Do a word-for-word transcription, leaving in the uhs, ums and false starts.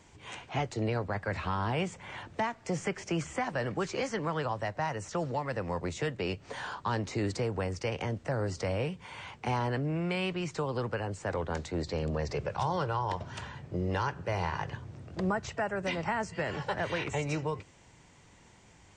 Head to near record highs, back to sixty-seven, which isn't really all that bad. It's still warmer than where we should be on Tuesday, Wednesday, and Thursday, and maybe still a little bit unsettled on Tuesday and Wednesday, but all in all, not bad. Much better than it has been, at least. And you will